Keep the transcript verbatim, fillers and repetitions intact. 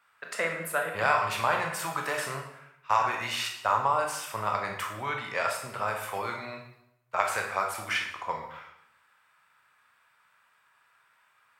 Entertainment-Seite. Ja, und ich meine, im Zuge dessen habe ich damals von der Agentur die ersten drei Folgen Dark Side Park zugeschickt bekommen.